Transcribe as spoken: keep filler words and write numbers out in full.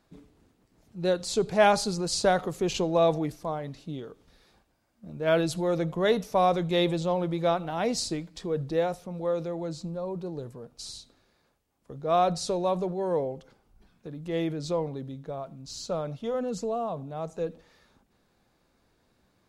that surpasses the sacrificial love we find here. And that is where the great Father gave His only begotten Isaac to a death from where there was no deliverance. For God so loved the world that He gave His only begotten Son. Here in His love, not that